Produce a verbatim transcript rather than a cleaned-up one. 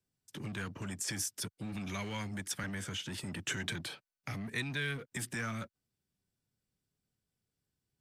und der Polizist Ruben Lauer mit zwei Messerstichen getötet. Am Ende ist der